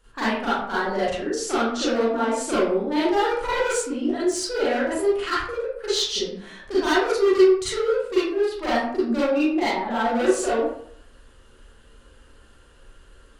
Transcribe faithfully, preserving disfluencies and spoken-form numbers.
I got thy letter, Sancho of my soul, and I promise thee and swear as a Catholic Christian that I was within two fingers' breadth of going mad, I was so